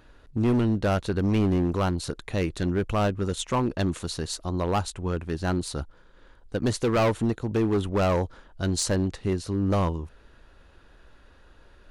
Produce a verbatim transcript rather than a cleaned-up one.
Newman darted a meaning glance at Kate, and replied with a strong emphasis on the last word of his answer, that Mister Ralph Nickleby was well, and sent his love.